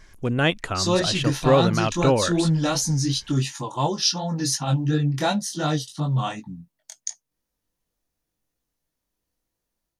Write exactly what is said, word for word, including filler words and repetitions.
When night comes, I shall throw them outdoors. Solche Gefahrensituationen lassen sich durch vorausschauendes Handeln ganz leicht vermeiden.